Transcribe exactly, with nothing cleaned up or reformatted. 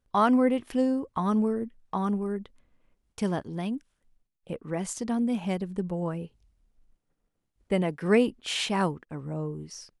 Onward it flew, onward, onward, till at length it rested on the head of the boy. Then a great shout arose.